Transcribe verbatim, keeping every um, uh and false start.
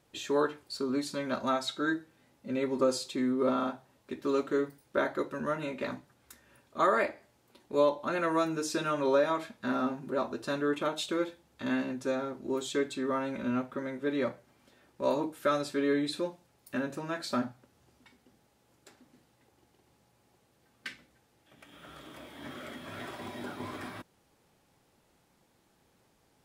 short, so loosening that last screw enabled us to uh, get the loco back up and running again. Alright, well I'm going to run this in on the layout um, without the tender attached to it, and uh, we'll show it to you running in an upcoming video. Well, I hope you found this video useful, and until next time.